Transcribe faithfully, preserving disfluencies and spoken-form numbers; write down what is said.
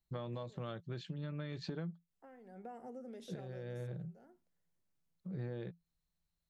Ben ondan sonra Tamam. arkadaşımın yanına geçerim. Aynen ben alırım eşyalarını Ee, senden. e,